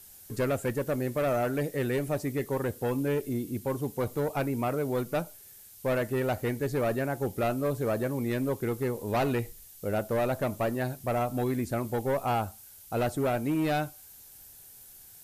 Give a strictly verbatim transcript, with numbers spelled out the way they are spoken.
Ya la fecha también para darles el énfasis que corresponde y, y por supuesto animar de vuelta para que la gente se vayan acoplando, se vayan uniendo. Creo que vale, ¿verdad?, todas las campañas para movilizar un poco a, a la ciudadanía,